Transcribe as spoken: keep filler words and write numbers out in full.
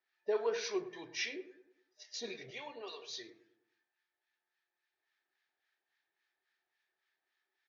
Tawacult učči tetten deg yiwen n uḍebsi.